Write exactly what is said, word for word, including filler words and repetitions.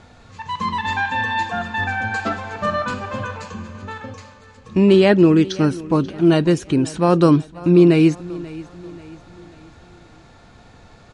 Nijednu ličnost pod nebeskim svodom mi ne iznamo.